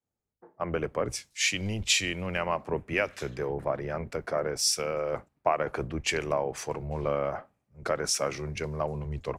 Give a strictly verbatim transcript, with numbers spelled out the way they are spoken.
ambele părți, și nici nu ne-am apropiat de o variantă care să pară că duce la o formulă în care să ajungem la un numitor